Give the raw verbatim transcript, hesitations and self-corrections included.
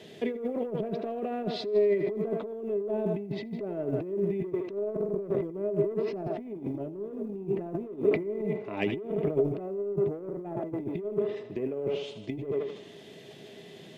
Burgos, a esta hora se cuenta con la visita del director regional de SACIL, Manuel Micabiel, que ayer preguntado por la petición de los directores